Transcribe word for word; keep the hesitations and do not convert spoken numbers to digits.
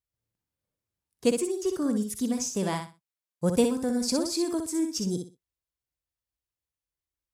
決議事項につきましては、お手元の招集後通知に